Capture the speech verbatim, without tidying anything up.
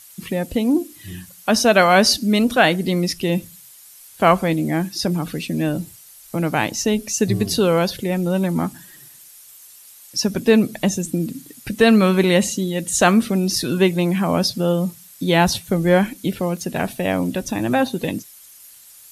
flere penge. Mm. Og så er der jo også mindre akademiske fagforeninger, som har fusioneret undervejs, ikke? Så det mm. betyder jo også flere medlemmer. Så på den, altså sådan, på den måde vil jeg sige, at samfundsudviklingen har også været i jeres favør i forhold til, at der er færre unge, der tager en erhvervsuddannelse.